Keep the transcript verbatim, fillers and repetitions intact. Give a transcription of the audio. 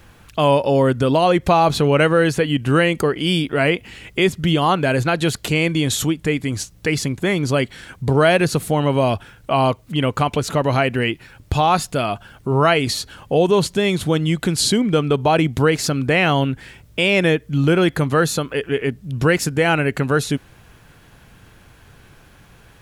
uh, or the lollipops or whatever it is that you drink or eat, right? It's beyond that. It's not just candy and sweet tasting, tasting things. Like bread is a form of a, uh, you know, complex carbohydrate. Pasta, rice, all those things, when you consume them, the body breaks them down and it literally converts them. It, it breaks it down and it converts to